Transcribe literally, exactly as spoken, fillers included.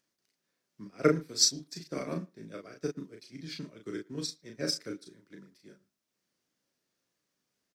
Marm versucht sich daran, den erweiterten euklidischen Algorithmus in Haskell zu implementieren.